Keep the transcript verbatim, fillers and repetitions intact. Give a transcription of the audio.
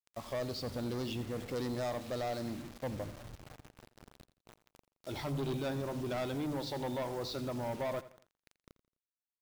خالصة لوجهك الكريم يا رب العالمين. تفضل. الحمد لله رب العالمين، وصلى الله وسلم وبارك